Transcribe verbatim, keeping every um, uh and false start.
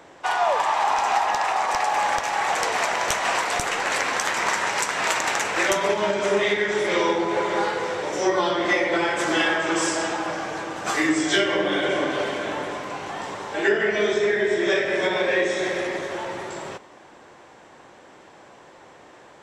You know, more than forty years ago, before Bobby came back to Memphis, he was a general manager. And during those years, he laid the foundation